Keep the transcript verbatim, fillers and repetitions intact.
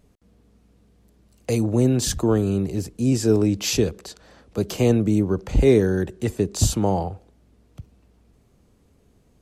A windscreen is easily chipped, but can be repaired if it's small.